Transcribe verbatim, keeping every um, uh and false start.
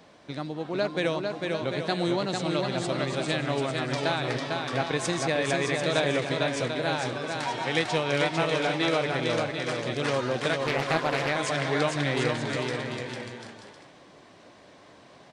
El campo popular, pero, pero lo que está muy bueno son los de las organizaciones no gubernamentales, la presencia de la directora del Hospital Central, el hecho de Bernardo Landívar, que, lo, que yo lo, lo traje acá para quedarse en Boulogne y en